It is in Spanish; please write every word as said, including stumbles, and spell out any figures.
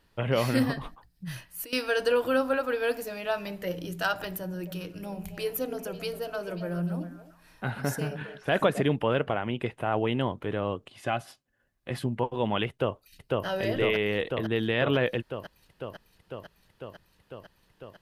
Pero no. Sí, pero te lo juro, fue lo primero que se me vino a la mente y estaba pensando de que no, piensa en otro, piensa en otro, pero no, no sé. ¿Sabes cuál sería un poder para mí que está bueno, pero quizás es un poco molesto? A El ver, de, el de leer la- el,